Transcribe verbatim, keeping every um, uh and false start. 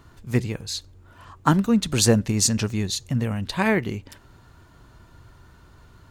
videos. I'm going to present these interviews in their entirety